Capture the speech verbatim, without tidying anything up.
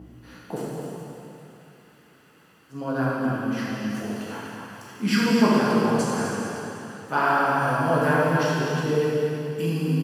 Ez مادران ایشون فوت کرد. ایشون رو فوت کرد و مادرانش بود که این